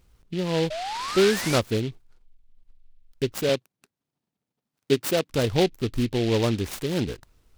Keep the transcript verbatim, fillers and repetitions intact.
You know, there's nothing. Except, except I hope the people will understand it.